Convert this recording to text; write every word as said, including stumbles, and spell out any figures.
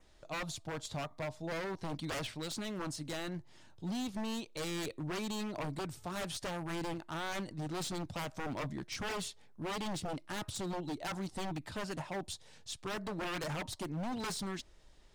of Sports Talk Buffalo. Thank you guys for listening. Once again, leave me a rating or a good five-star rating on the listening platform of your choice. Ratings mean absolutely everything because it helps spread the word. It helps get new listeners